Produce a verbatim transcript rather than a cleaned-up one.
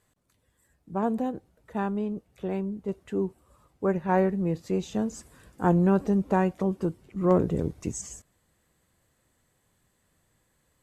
Banda Kamin claimed the two were hired musicians and not entitled to royalties.